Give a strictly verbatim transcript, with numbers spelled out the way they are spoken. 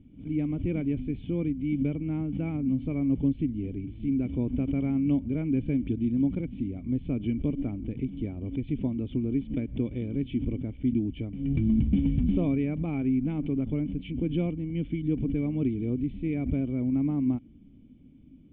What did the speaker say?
A Matera gli assessori di Bernalda non saranno consiglieri. Il sindaco Tataranno, grande esempio di democrazia, messaggio importante e chiaro che si fonda sul rispetto e reciproca fiducia. Storia: a Bari, nato da quarantacinque giorni, mio figlio poteva morire. Odissea per una mamma